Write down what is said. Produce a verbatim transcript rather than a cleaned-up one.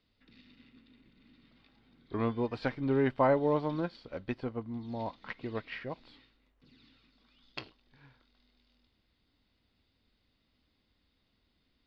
Remember what the secondary fire was on this? A bit of a more accurate shot.